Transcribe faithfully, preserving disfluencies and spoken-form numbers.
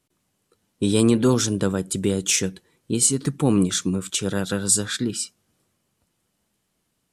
И я не должен давать тебе отчет. Если ты помнишь, мы вчера разошлись.